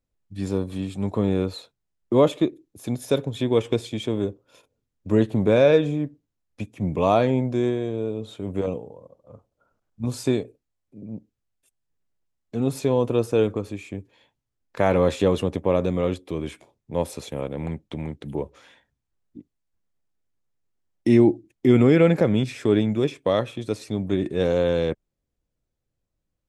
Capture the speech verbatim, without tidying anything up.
Vis-a-vis, não conheço. Eu acho que, sendo sincero contigo, eu acho que eu assisti, deixa eu ver. Breaking Bad, Peaky Blinders, deixa eu ver. Não sei. Eu não sei uma outra série que eu assisti. Cara, eu acho que a última temporada é a melhor de todas. Nossa senhora, é muito, muito boa. Eu, eu não ironicamente chorei em duas partes assistindo Bre- é,